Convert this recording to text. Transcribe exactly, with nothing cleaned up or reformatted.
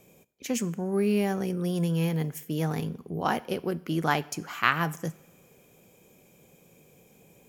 just really leaning in and feeling what it would be like to have the